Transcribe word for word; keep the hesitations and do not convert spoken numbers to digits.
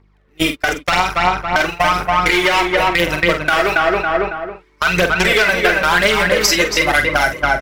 நீ கர்த்தா கர்மா கிரியா என்று பெயர்ந்தாலும் அந்த திரிகணங்கள் நானே என்ற விஷயத்தை காட்டினார்.